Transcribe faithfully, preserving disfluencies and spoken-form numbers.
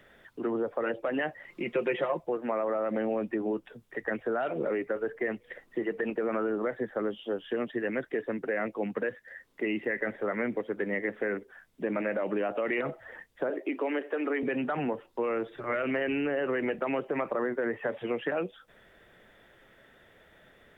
grups de fora d'Espanya, i tot això, doncs, malauradament, ho hem tingut que cancel·lar. La veritat és que sí que hem que donar les gràcies a les associacions i demés que sempre han comprès que aquest cancel·lament pues, se tenia que fer de manera obligatòria. ¿Saps? I com estem reinventant-nos? Pues, realment reinventant-nos estem a través de les xarxes socials.